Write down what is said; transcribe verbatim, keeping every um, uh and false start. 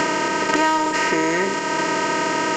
标识